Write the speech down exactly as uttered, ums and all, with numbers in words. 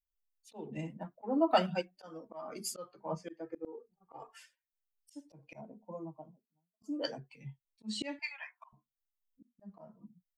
そうね。なんかコロナ禍に入ったのがいつだったか忘れたけど、なんか、いつだったっけ、あれ、コロナ禍の夏ぐらいだっけ？年明けぐらいか。なんか、あの